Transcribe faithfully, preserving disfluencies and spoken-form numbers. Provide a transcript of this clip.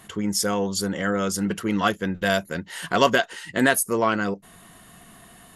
between selves and eras and between life and death. And I love that. And that's the line I